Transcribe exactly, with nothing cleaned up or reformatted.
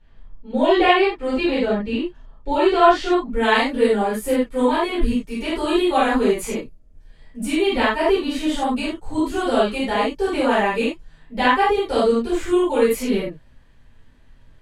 মোল্ডারের প্রতিবেদনটি পরিদর্শক ব্রায়ান রেনল্ডসের প্রমাণের ভিত্তিতে তৈরি করা হয়েছে, যিনি ডাকাতি বিশেষজ্ঞের ক্ষুদ্র দলকে দায়িত্ব দেওয়ার আগে ডাকাতির তদন্ত শুরু করেছিলেন।